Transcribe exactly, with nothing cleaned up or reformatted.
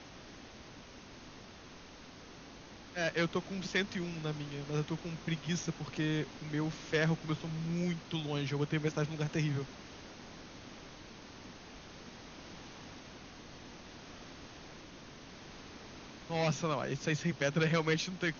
É, eu tô com cento e um na minha, mas eu tô com preguiça porque o meu ferro começou muito longe. Eu botei a mensagem num lugar terrível. Nossa, não, isso aí sem pedra realmente não tem